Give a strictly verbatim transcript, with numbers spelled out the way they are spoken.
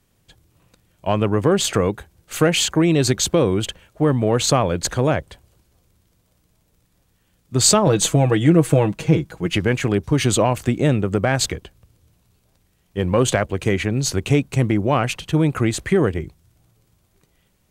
On the reverse stroke, fresh screen is exposed where more solids collect. The solids form a uniform cake which eventually pushes off the end of the basket. In most applications, the cake can be washed to increase purity.